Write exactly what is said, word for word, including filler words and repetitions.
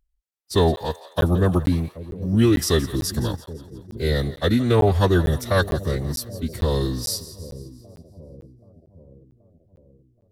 So uh, I remember being really excited for this to come out. And I didn't know how they were going to tackle things because